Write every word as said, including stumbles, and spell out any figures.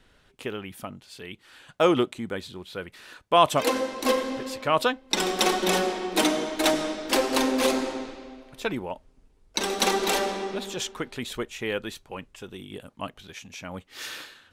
Particularly fun to see. Oh, look, Cubase is auto-saving. Bartok, pizzicato. I tell you what, let's just quickly switch here at this point to the uh, mic position, shall we?